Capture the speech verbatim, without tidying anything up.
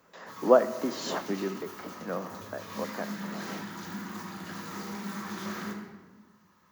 What dish will you make? You know, like what kind of dish?